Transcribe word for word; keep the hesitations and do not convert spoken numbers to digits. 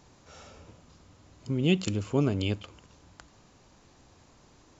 у меня телефона нету